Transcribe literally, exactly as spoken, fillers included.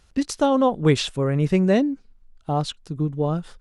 Didst thou not wish for anything then? asked the good wife.